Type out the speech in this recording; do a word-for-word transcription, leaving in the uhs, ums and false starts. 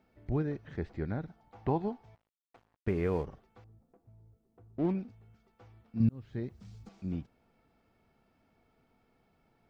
puede gestionar todo peor. Un no sé ni